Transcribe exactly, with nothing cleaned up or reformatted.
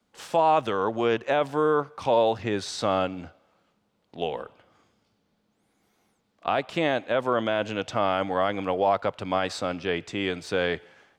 father would ever call his son Lord. I can't ever imagine a time where I'm going to walk up to my son J T and say,